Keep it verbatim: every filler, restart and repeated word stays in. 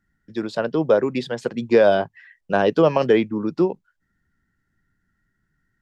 jurusan itu baru di semester tiga. Nah, itu memang dari dulu tuh